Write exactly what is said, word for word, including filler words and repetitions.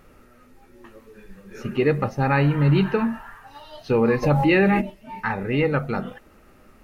Si quiere pasar ahí merito, sobre esa piedra, arríe la plata.